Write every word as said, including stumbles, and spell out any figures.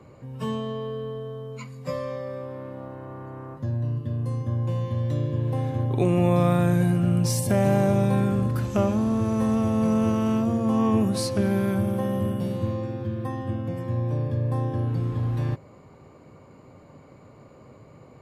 One step closer.